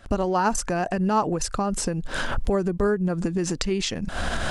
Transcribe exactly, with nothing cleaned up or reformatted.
but Alaska and not Wisconsin bore the burden of the visitation.